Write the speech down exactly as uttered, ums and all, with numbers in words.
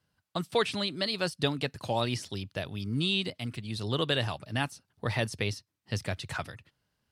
Unfortunately, many of us don't get the quality sleep that we need and could use a little bit of help, and that's where Headspace has got you covered.